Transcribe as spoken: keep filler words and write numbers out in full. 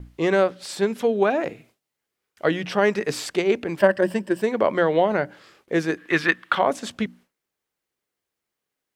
in a sinful way? Are you trying to escape? In fact, I think the thing about marijuana is it is it causes people